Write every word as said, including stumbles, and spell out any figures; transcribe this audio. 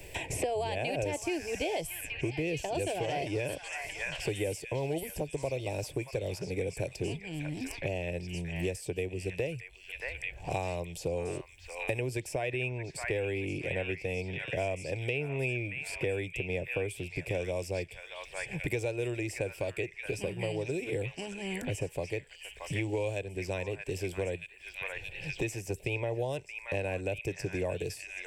So, uh, yes. new tattoo, new disc. New disc, that's right, it. yeah. So, yes, um, well, we talked about it last week that I was going to get a tattoo. Mm-hmm. And yesterday was a day. Um, so, and it was exciting, scary, and everything. Um, and mainly scary to me at first was because I was like, because I literally said, fuck it, just like my word of the year. Mm-hmm. I said, fuck it, you go ahead and design it. This is what I, this is the theme I want. And I left it to the artist.